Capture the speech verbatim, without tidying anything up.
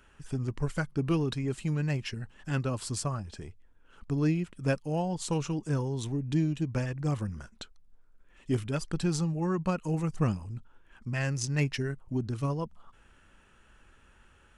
in the perfectibility of human nature and of society, believed that all social ills were due to bad government. If despotism were but overthrown, man's nature would develop